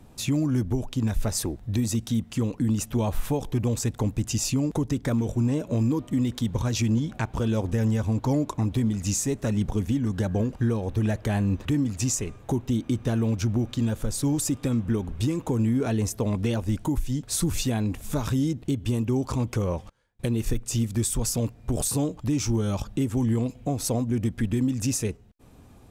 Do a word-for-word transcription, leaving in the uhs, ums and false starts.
Le Burkina Faso. Deux équipes qui ont une histoire forte dans cette compétition. Côté camerounais, on note une équipe rajeunie après leur dernière rencontre en deux mille dix-sept à Libreville, au Gabon, lors de la CAN deux mille dix-sept. Côté étalon du Burkina Faso, c'est un bloc bien connu à l'instant d'Hervé Kofi, Soufiane Farid et bien d'autres encore. Un effectif de soixante pour cent des joueurs évoluant ensemble depuis deux mille dix-sept.